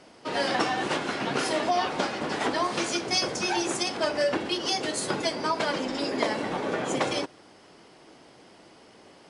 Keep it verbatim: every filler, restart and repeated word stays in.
euh, seront, donc ils étaient utilisés comme piliers de soutènement dans les mines. C'était